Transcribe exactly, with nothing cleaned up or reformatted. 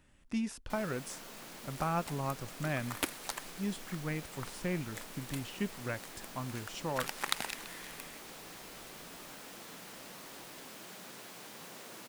These pirates, a bad lot of men, used to wait for sailors to be shipwrecked on their shore.